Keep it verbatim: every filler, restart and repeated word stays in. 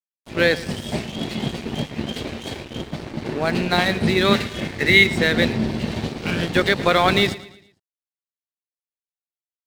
Express one nine zero three seven जो कि बरौनी